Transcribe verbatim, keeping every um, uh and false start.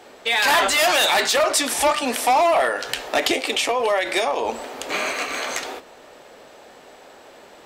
Yeah. God damn it! I jumped too fucking far. I can't control where I go.